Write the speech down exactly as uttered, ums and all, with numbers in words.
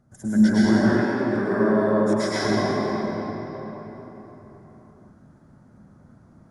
The majority of the